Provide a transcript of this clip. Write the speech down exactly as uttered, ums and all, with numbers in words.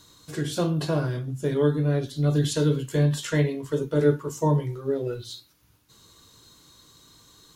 After some time, they organized another set of advanced training for the better performing guerrillas.